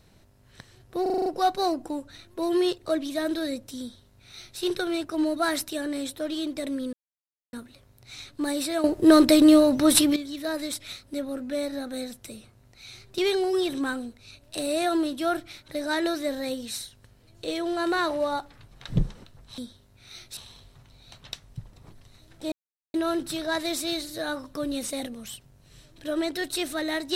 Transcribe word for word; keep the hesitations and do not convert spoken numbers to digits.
Pouco a pouco voume olvidando de ti. Síntome como Bastia na historia interminable, mas eu non teño posibilidades de volver a verte. Tiven un irmán e é o mellor regalo de Reis. É unha mágoa que non chegadeses a coñecervos. Prometo che falarlle